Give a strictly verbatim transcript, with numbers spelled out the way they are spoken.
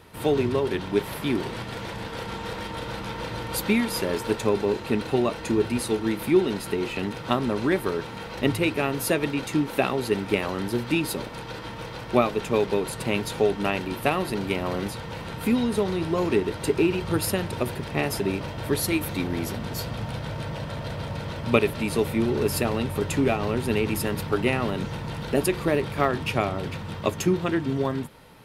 fully loaded with fuel. Spears says the towboat can pull up to a diesel refueling station on the river and take on seventy-two thousand gallons of diesel. While the towboat's tanks hold ninety thousand gallons, fuel is only loaded to eighty percent of capacity for safety reasons. But if diesel fuel is selling for two dollars and eighty cents per gallon, that's a credit card charge of two hundred one